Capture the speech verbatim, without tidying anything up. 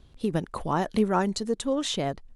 He went quietly round to the tool shed